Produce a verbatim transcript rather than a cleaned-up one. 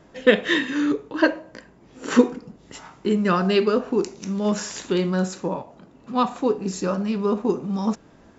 What food in your neighbourhood most famous for what food is your neighbourhood most